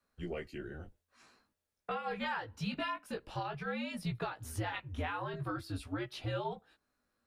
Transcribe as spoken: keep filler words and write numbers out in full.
you like here, Aaron? Oh, uh, yeah. D-backs at Padres. You've got Zach Gallen versus Rich Hill.